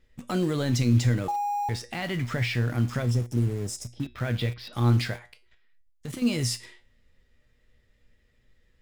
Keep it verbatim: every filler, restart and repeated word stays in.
unrelenting turnover there's added pressure on project leaders to keep projects on track. The thing is,